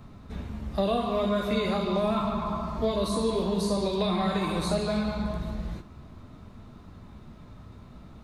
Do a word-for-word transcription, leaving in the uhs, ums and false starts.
رغب فيها الله ورسوله صلى الله عليه وسلم